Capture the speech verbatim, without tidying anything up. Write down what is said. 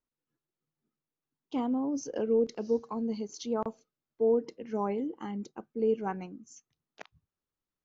Camus wrote a book on the history of Port Royal and a play, Runnings.